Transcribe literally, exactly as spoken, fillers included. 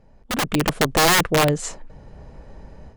What a beautiful day it was.